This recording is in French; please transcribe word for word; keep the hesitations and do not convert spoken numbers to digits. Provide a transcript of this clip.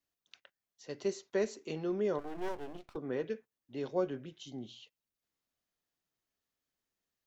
Cette espèce est nommée en l'honneur de Nicomède, des rois de Bithynie.